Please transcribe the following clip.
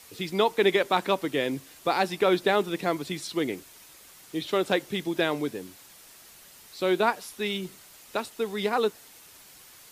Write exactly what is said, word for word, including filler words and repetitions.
He's not going to get back up again, but as he goes down to the canvas, he's swinging. He's trying to take people down with him. So that's the, that's the reality.